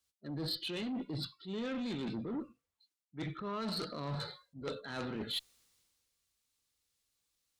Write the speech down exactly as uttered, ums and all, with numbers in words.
and this trend is clearly visible because of the average.